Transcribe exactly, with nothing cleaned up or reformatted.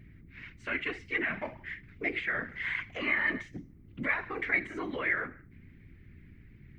So just, you know, make sure. And Rathbone Trades is a lawyer.